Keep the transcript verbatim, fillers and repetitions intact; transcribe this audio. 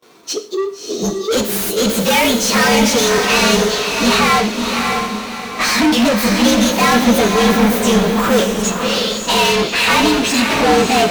It's it's very challenging, and you have hundreds, maybe thousands of reasons to quit. And having people that